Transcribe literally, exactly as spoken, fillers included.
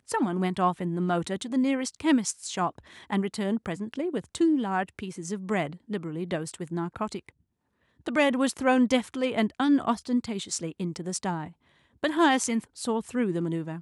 Someone went off in the motor to the nearest chemist's shop and returned presently with two large pieces of bread, liberally dosed with narcotic. The bread was thrown deftly and unostentatiously into the sty, but Hyacinth saw through the manoeuvre.